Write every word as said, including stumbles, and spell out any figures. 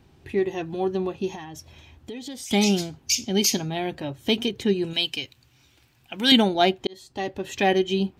appear to have more than what he has. There's a saying, at least in America, fake it till you make it. I really don't like this type of strategy